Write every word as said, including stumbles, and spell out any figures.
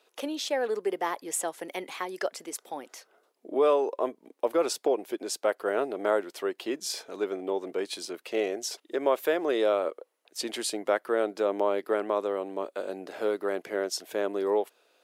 Can you share a little bit about yourself and, and how you got to this point? Well, I'm, I've got a sport and fitness background. I'm married with three kids. I live in the northern beaches of Cairns. Yeah, my family, uh, it's an interesting background. Uh, my grandmother and, my, and her grandparents and family are all